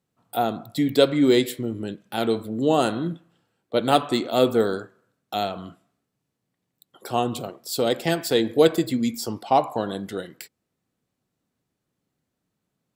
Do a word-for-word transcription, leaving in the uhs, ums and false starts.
um, do W H movement out of one, but not the other um, conjunct. So I can't say, what did you eat some popcorn and drink?